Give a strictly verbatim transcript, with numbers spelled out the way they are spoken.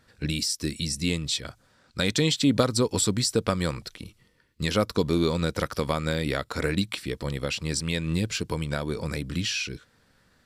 listy i zdjęcia, najczęściej bardzo osobiste pamiątki. Nierzadko były one traktowane jak relikwie, ponieważ niezmiennie przypominały o najbliższych.